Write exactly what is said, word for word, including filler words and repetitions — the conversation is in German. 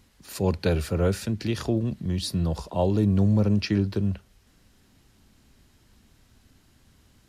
Vor der Veröffentlichung müssen noch alle Nummernschilder